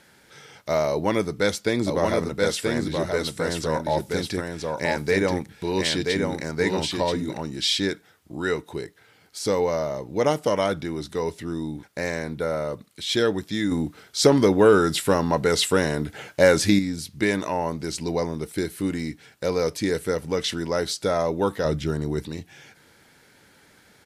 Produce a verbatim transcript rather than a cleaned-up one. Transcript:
Uh, one of the best things about uh, having the best things about having the best friends are authentic, friends are and they don't bullshit they don't, you, and they gonna call you on your shit real quick. So uh, what I thought I'd do is go through and uh, share with you some of the words from my best friend as he's been on this Llewellyn the Fit Foodie L L T F F luxury lifestyle workout journey with me.